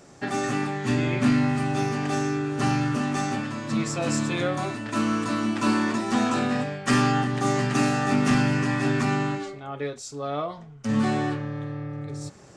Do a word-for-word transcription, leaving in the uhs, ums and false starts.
G, G sus two, so now I'll do it slow.